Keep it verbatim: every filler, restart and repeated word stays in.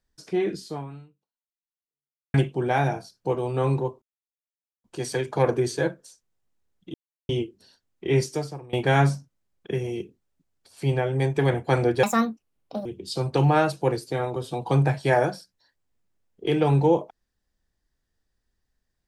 que son manipuladas por un hongo que es el Cordyceps. Y estas hormigas eh, finalmente, bueno, cuando ya son, eh, son tomadas por este hongo, son contagiadas, el hongo